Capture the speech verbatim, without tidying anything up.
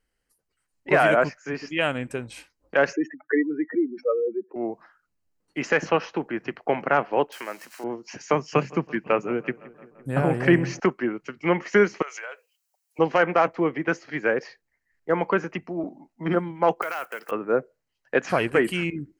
Yeah, eu acho que existe, entendes? Eu acho que existe tipo, crimes e crimes, tá? Tipo, isso é só estúpido, tipo, comprar votos, mano, tipo, isso é só, só estúpido, estás a ver? Tipo, yeah, é um yeah, crime yeah. estúpido, tipo, não precisas fazer, não vai mudar a tua vida se tu fizeres. É uma coisa, tipo, mesmo mau caráter, estás a ver? É desrespeito. E daqui,